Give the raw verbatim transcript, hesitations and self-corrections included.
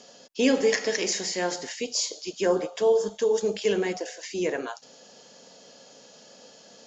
Hiel wichtich is fansels de fyts dy't jo dy tolve tûzen kilometer ferfiere moat.